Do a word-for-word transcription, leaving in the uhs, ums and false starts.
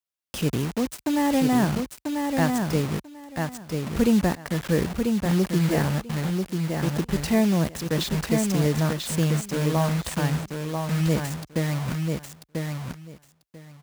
Kitty, what's the matter Kitty, now? What's the matter asked now? David, asked David, putting back her food, putting back looking down at her, looking down with the paternal expression Christy had not seen for a long time, amidst bearing, amidst bearing, amidst bearing.